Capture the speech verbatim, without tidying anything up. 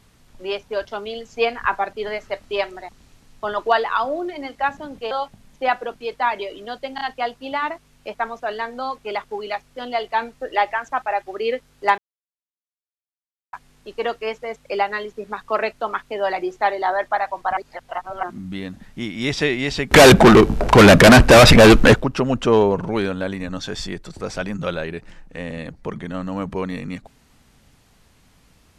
dieciocho mil cien a partir de septiembre. Con lo cual, aún en el caso en que sea propietario y no tenga que alquilar, estamos hablando que la jubilación le alcanza, le alcanza para cubrir la mitad. Y creo que ese es el análisis más correcto, más que dolarizar el haber para comparar. Bien, y, y ese y ese cálculo con la canasta básica, yo escucho mucho ruido en la línea, no sé si esto está saliendo al aire, eh, porque no, no me puedo ni, ni escuchar.